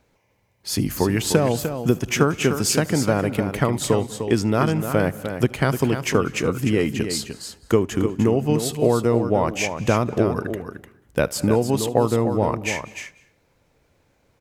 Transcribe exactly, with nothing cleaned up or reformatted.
See for yourself that the Church of the Second Vatican Council is not in fact the Catholic Church of the ages. Go to novus ordo watch dot org. That's novus ordo watch.